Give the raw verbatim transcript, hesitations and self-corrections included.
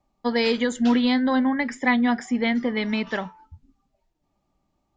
de ellos muriendo en un extraño accidente de metro.